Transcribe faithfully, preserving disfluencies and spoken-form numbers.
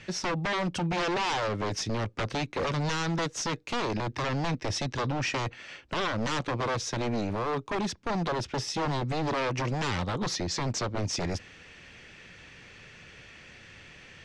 Questo Born to be Alive, il signor Patrick Hernandez, che letteralmente si traduce no, nato per essere vivo, corrisponde all'espressione vivere la giornata, così, senza pensieri.